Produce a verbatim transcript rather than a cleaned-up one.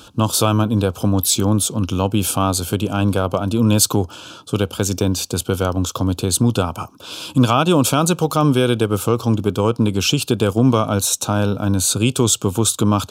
Noch sei man in der Promotions- und Lobbyphase für die Eingabe an die UNESCO, so der Präsident des Bewerbungskomitees Mudaba. In Radio- und Fernsehprogrammen werde der Bevölkerung die bedeutende Geschichte der Rumba als Teil eines Ritus bewusst gemacht